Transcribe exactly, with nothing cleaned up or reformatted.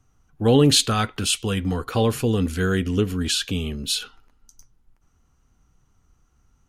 Rolling stock displayed more colorful and varied livery schemes.